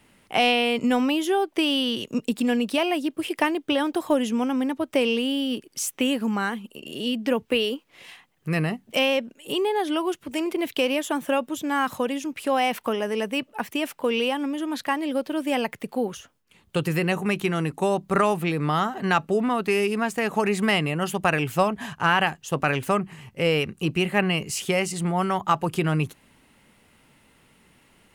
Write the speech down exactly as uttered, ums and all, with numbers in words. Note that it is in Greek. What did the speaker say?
Ε, νομίζω ότι η κοινωνική αλλαγή που έχει κάνει πλέον το χωρισμό να μην αποτελεί στίγμα ή ντροπή, ναι, ναι. Ε, είναι ένας λόγος που δίνει την ευκαιρία στους ανθρώπους να χωρίζουν πιο εύκολα. Δηλαδή αυτή η ευκολία νομίζω μας κάνει λιγότερο διαλλακτικούς. Το ότι δεν έχουμε κοινωνικό πρόβλημα να πούμε ότι είμαστε χωρισμένοι, ενώ στο παρελθόν, άρα στο παρελθόν ε, υπήρχαν σχέσεις μόνο από κοινωνική